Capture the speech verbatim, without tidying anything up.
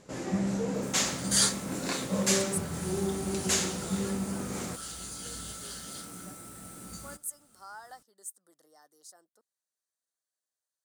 ಮನ್ಸಿಗೆ ಭಾಳ ಹಿಡಿಸ್ತು ಬಿಡ್ರಿ ಆ ದೇಶ ಅಂತೂ.